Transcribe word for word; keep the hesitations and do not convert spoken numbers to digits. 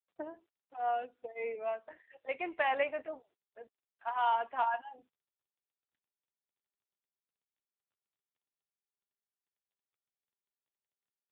हाँ सही बात। लेकिन पहले का तो हाँ था ना।